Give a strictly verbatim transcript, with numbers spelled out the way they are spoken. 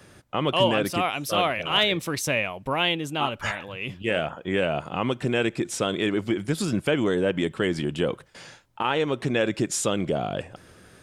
I'm a Connecticut. Oh, I'm sorry. I'm sorry. I am for sale. Brian is not, apparently. Yeah, yeah. I'm a Connecticut Sun. If, if this was in February, that'd be a crazier joke. I am a Connecticut Sun guy.